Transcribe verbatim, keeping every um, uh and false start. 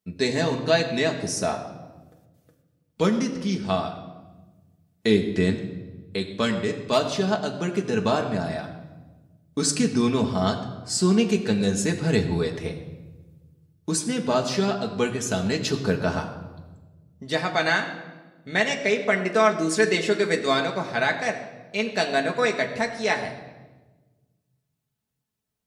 सुनते हैं उनका एक नया किस्सा। पंडित की हार। एक दिन एक पंडित बादशाह अकबर के दरबार में आया। उसके दोनों हाथ सोने के कंगन से भरे हुए थे। उसने बादशाह अकबर के सामने झुककर कहा, जहांपना, मैंने कई पंडितों और दूसरे देशों के विद्वानों को हराकर इन कंगनों को इकट्ठा किया है।